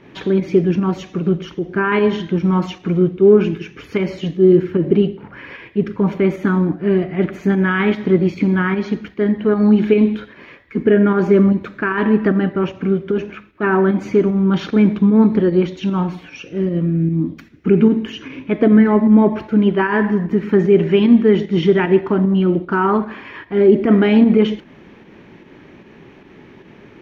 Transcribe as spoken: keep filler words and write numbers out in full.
excelência dos nossos produtos locais, dos nossos produtores, dos processos de fabrico e de confecção artesanais, tradicionais, e portanto é um evento que para nós é muito caro e também para os produtores, porque além de ser uma excelente montra destes nossos um, produtos, é também uma oportunidade de fazer vendas, de gerar economia local uh, e também deste